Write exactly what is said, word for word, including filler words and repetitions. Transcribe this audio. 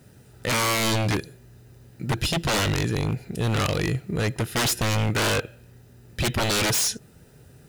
And the people are amazing in Raleigh. Like, the first thing that people notice